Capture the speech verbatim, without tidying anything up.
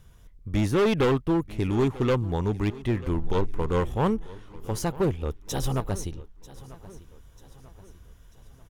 বিজয়ী দলটোৰ খেলুৱৈসুলভ মনোবৃত্তিৰ দুৰ্বল প্ৰদৰ্শন সঁচাকৈ লজ্জাজনক আছিল।